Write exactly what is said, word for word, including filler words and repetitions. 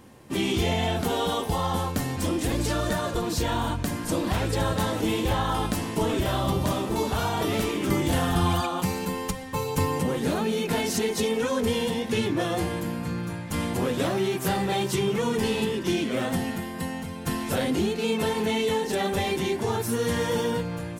你耶和华，从春秋到冬夏，从海角到天涯，我要欢呼哈利路亚。我要以感谢进入你的门，我要以赞美进入你的院，在你的门内有佳美的果子，